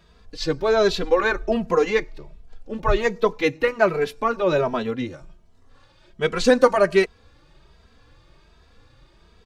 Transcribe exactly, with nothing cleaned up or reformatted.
se pueda desenvolver un proyecto, un proyecto que tenga el respaldo de la mayoría. Me presento para que